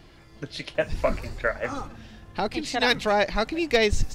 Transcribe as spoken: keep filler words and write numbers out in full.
But she can't fucking drive. How can she not drive? How can you guys